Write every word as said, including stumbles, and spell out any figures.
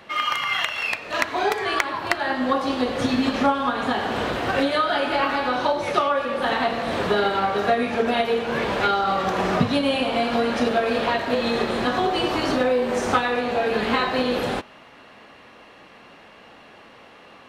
That whole thing, I feel like I'm watching a T V drama. It's like, you know, like I have a whole story. It's like I have the, the very dramatic um, beginning and then going to very happy. The whole thing feels very inspiring, very happy.